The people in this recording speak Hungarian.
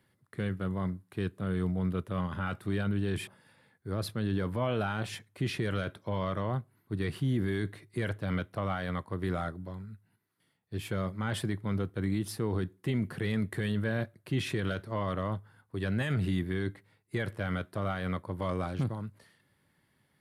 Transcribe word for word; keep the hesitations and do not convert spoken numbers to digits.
könyvben van két nagyon jó mondata a hátulján, ugye, és ő azt mondja, hogy a vallás kísérlet arra, hogy a hívők értelmet találjanak a világban. És a második mondat pedig így szól, hogy Tim Crane könyve kísérlet arra, hogy a nem hívők értelmet találjanak a vallásban. Hm.